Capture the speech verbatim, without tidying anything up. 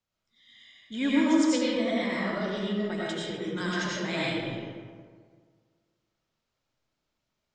You must be the heir of being acquainted with Master Bailey.